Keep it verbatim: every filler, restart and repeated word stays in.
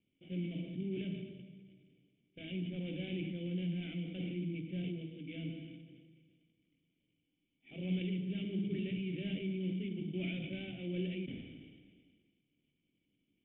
المقتولة فأنكر ذلك ونهى عن قتل النساء والصبيان. حرم الإسلام كل إيذاء يصيب الضعفاء والأيتام